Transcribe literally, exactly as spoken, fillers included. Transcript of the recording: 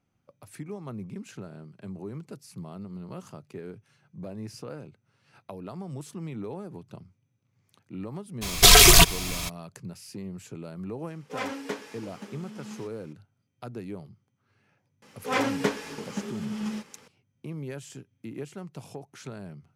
אפילו המנהיגים שלהם, הם רואים את עצמם, אני אומר לך, כבני ישראל. העולם המוסלמי לא אוהב אותם. לא מזמין אותם כל הכנסים שלהם, לא רואים את ה... אלא אם אתה שואל, עד היום, אפילו פשטון, אם יש, יש להם את החוק שלהם,